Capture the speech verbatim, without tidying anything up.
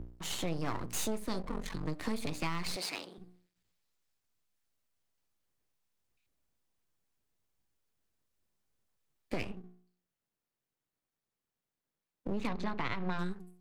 是由七色构成的科学家是谁？对，你想知道答案吗？